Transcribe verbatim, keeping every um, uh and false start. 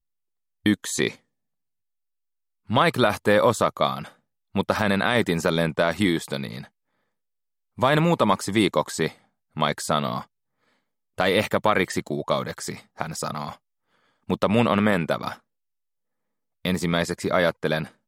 Yksi. Mike lähtee Osakaan, mutta hänen äitinsä lentää Houstoniin. Vain muutamaksi viikoksi, Mike sanoo. Tai ehkä pariksi kuukaudeksi, hän sanoo. Mutta mun on mentävä. Ensimmäiseksi ajattelen,